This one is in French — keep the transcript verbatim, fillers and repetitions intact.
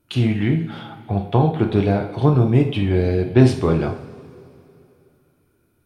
qui élu en temple de la renommée du euh, baseball.